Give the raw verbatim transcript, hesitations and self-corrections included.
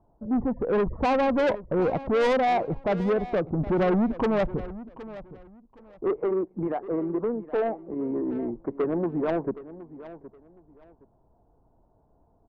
Dices, el sábado, eh, ¿a qué hora está abierto a quien quiera ir? ¿Cómo va a ser? Eh, el, mira, el evento eh, que tenemos, digamos, de,